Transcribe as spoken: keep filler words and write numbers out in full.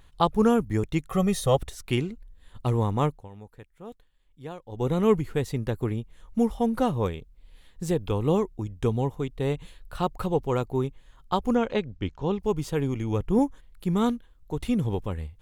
আপোনাৰ ব্যতিক্ৰমী soft skill আৰু আমাৰ কৰ্মক্ষেত্ৰত ইয়াৰ অৱদানৰ বিষয়ে চিন্তা কৰি মোৰ শংকা হয় যে দলৰ উদ্যমৰ সৈতে খাপ খাব পৰাকৈ আপোনাৰ এক বিকল্প বিচাৰি উলিওৱাটো কিমান কঠিন হ'ব পাৰে।